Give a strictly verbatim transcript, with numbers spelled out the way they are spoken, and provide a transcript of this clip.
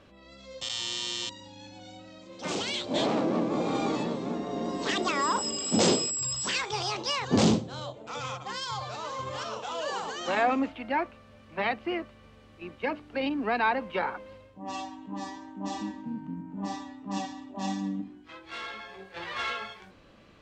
Well, Mister Duck, that's it. We've just plain run out of jobs.